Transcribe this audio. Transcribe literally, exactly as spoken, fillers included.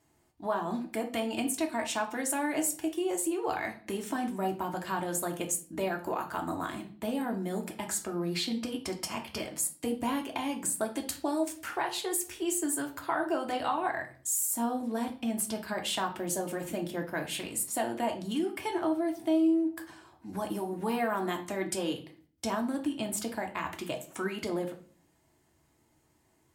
Well, good thing Instacart shoppers are as picky as you are. They find ripe avocados like it's their guac on the line. They are milk expiration date detectives. They bag eggs like the twelve precious pieces of cargo they are. So let Instacart shoppers overthink your groceries so that you can overthink what you'll wear on that third date. Download the Instacart app to get free delivery.